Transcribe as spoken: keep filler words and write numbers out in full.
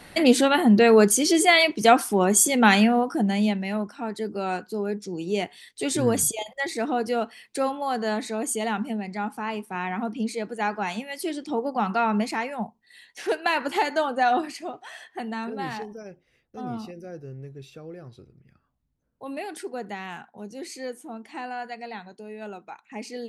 那你说的很对，我其实现在也比较佛系嘛，因为我可能也没有靠这个作为主业，就是我嗯闲的时候就周末的时候写两篇文章发一发，然后平时也不咋管，因为确实投个广告没啥用，就卖不太动，在欧洲很难那你现卖。在，那你嗯，现在的那个销量是怎么样？我没有出过单，我就是从开了大概两个多月了吧，还是